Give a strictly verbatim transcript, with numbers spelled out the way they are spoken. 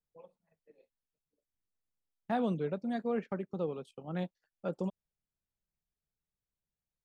হ্যাঁ বন্ধু, এটা তুমি একেবারে সঠিক কথা বলেছো। মানে